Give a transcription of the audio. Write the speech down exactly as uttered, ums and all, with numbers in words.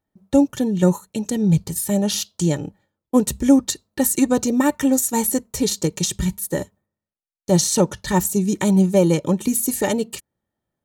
dunklen Loch in der Mitte seiner Stirn und Blut, das über die makellos weiße Tischdecke spritzte. Der Schock traf sie wie eine Welle und ließ sie für eine